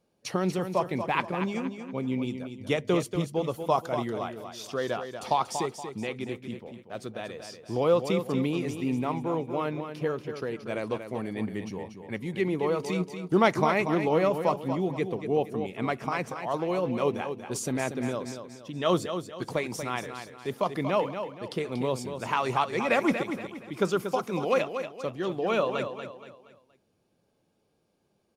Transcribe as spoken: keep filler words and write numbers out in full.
turns their fucking back on you when you need them. Get those people the fuck out of your life. Straight up. Toxic, negative people. That's what that is. Loyalty for me is the number one character trait that I look for in an individual. And if you give me loyalty, you're my client, you're loyal, fuck you, you will get the world from me. And my clients that are loyal know that. The Samantha Mills. She knows it. The Clayton Snyders. They fucking know it. The Caitlin Wilson. The Hallie Hoppe. They get everything because they're fucking loyal. So if you're loyal, like...